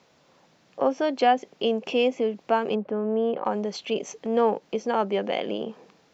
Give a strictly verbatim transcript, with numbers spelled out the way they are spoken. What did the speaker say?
also just in case you bump into me on the streets no it's not A beer belly